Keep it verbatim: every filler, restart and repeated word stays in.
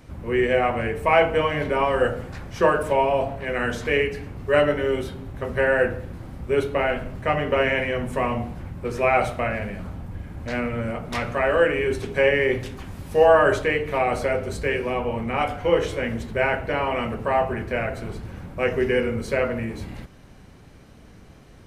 We have a five billion dollar shortfall in our state revenues compared this bi coming biennium from this last biennium. And uh, my priority is to pay for our state costs at the state level and not push things back down onto property taxes like we did in the seventies.